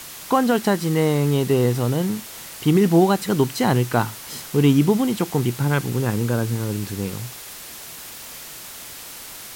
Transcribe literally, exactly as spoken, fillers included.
특권 절차 진행에 대해서는 비밀 보호 가치가 높지 않을까. 우리 이 부분이 조금 비판할 부분이 아닌가라는 생각이 좀 드네요.